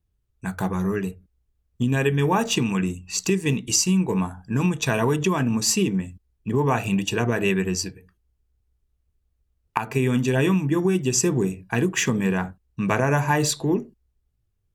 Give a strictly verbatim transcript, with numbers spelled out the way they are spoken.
na Kabarole. Nyinareme wa Kimuli Stephen Isingoma n'omukyara we Joan Musiime nibo bahindukira abareberezi be. Akeyongerayo mu by'obwegyese bwe ari kushomera Mbarara High School,